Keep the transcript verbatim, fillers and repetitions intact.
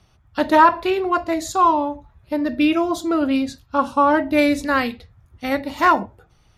adapting what they saw in the Beatles movies A Hard Day's Night and Help.